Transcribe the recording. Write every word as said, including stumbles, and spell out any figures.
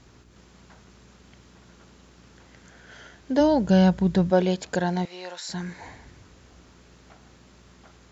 долго я буду болеть коронавирусом